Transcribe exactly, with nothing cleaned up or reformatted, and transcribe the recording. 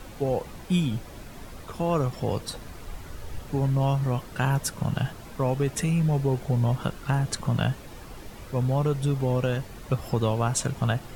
با ای کار خود گناه را قطع کنه، رابطه ای ما با گناه قطع کنه و ما را دوباره به خدا وصل کنه.